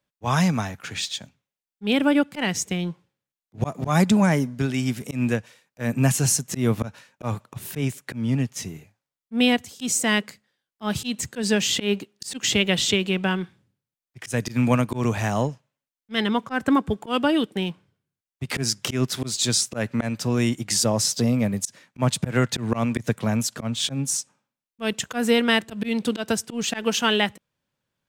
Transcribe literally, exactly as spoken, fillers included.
Why am I a Christian? Miért vagyok keresztény? Why, why do I believe in the uh, necessity of a, a, a faith community? Miért hiszek a hit közösség szükségességében? Because I didn't want to go to hell. Mert nem akartam a pokolba jutni. Because guilt was just like mentally exhausting and it's much better to run with a cleansed conscience. Vagy csak azért, mert a bűntudat az túlságosan let.